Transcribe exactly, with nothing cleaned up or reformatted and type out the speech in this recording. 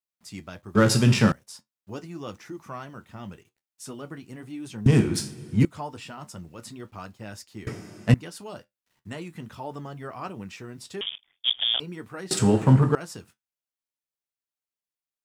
To you by Progressive Insurance. Whether you love true crime or comedy, celebrity interviews or news, you call the shots on what's in your podcast queue. And guess what? Now you can call them on your auto insurance too. Name your price tool from Progressive.